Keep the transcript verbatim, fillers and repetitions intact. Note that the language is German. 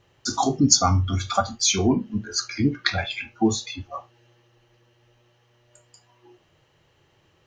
Gruppenzwang durch Tradition und es klingt gleich viel positiver.